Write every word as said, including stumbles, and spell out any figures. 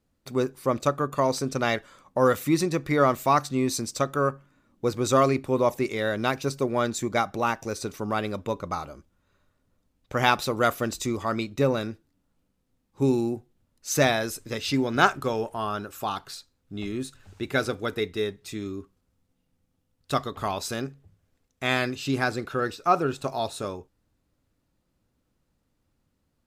with, from Tucker Carlson tonight are refusing to appear on Fox News since Tucker was bizarrely pulled off the air, and not just the ones who got blacklisted from writing a book about him. Perhaps a reference to Harmeet Dillon, who says that she will not go on Fox News because of what they did to Tucker Carlson, and she has encouraged others to also